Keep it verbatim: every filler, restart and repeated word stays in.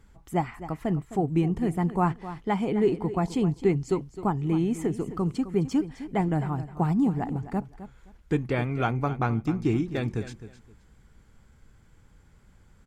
giả có phần phổ biến thời gian qua là hệ lụy của quá trình tuyển dụng, quản lý, sử dụng công chức viên chức đang đòi hỏi quá nhiều loại bằng cấp. Tình trạng loạn văn bằng chứng chỉ đang thực